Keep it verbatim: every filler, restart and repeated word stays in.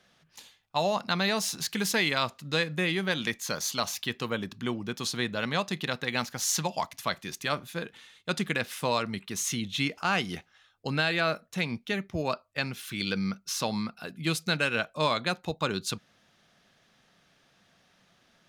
Ja, nej, men jag skulle säga att det, det är ju väldigt så här, slaskigt och väldigt blodigt och så vidare. Men jag tycker att det är ganska svagt faktiskt. Jag, för, jag tycker det är för mycket C G I. Och när jag tänker på en film som, just när det där ögat poppar ut så